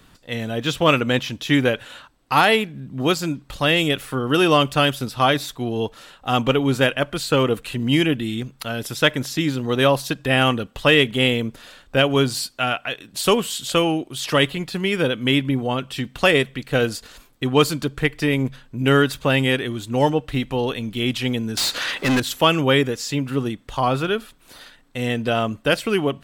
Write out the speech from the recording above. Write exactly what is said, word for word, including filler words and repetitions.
And I just wanted to mention, too, that I wasn't playing it for a really long time since high school, um, but it was that episode of Community, uh, it's the second season, where they all sit down to play a game that was uh, so so striking to me that it made me want to play it, because it wasn't depicting nerds playing it. It was normal people engaging in this in this fun way that seemed really positive. And um, that's really what